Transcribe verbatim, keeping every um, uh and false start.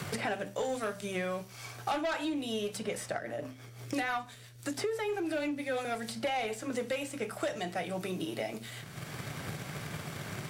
kind of an overview on what you need to get started. Now, the two things I'm going to be going over today is some of the basic equipment that you'll be needing.